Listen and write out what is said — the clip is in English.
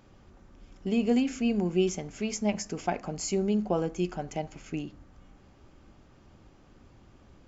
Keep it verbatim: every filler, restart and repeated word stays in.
legally free movies and free snacks to fight consuming quality content for free